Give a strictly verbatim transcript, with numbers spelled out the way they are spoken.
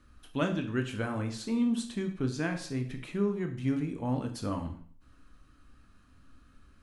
Splendid Rich Valley seems to possess a peculiar beauty all its own.